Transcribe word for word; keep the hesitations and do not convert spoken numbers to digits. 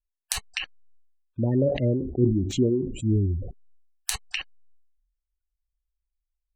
Mano en odiechieng' chiemo.